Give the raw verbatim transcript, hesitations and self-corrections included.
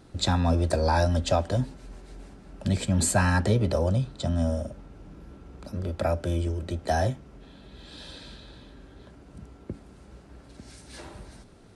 chăm mọi việc tận lại người chọc đó nếu nhung xa thế bị đổ ní chẳng làm việc bảo vệ dù đi tới